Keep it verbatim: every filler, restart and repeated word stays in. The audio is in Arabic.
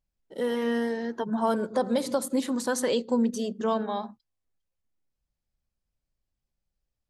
أه طب ما هو طب مش تصنيف المسلسل ايه؟ كوميدي، دراما؟